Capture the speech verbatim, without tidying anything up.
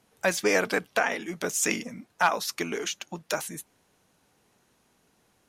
Als wäre der Teil übersehen, ausgelöscht, und das ist